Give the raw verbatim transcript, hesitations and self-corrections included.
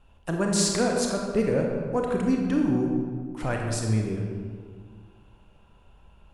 "And when skirts got bigger, what could we do?" cried Miss Amelia.